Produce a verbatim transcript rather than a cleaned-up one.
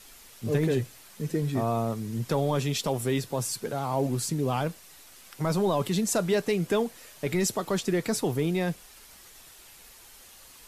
Entende? Ok, entendi. Uh, então a gente talvez possa esperar algo similar. Mas vamos lá, o que a gente sabia até então é que nesse pacote teria Castlevania,